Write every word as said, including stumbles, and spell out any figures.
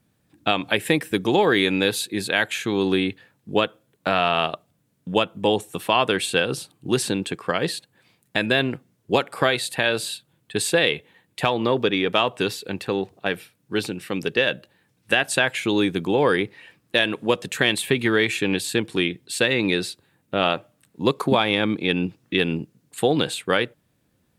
Um, I think the glory in this is actually what uh, what both the Father says, listen to Christ, and then what Christ has to say, tell nobody about this until I've risen from the dead. That's actually the glory. And what the Transfiguration is simply saying is, uh, look who I am in in fullness, right?